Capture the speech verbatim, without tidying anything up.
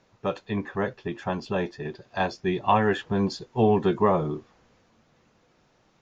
but incorrectly translated, as the Irishman's Alder Grove.